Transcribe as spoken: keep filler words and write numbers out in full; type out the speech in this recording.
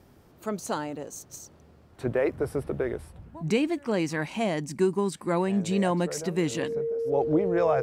from scientists. To date, this is the biggest. David Glazer heads Google's growing genomics division. What we realized